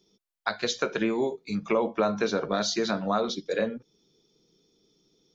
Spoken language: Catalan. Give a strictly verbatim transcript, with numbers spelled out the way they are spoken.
Aquesta tribu inclou plantes herbàcies anuals i perennes.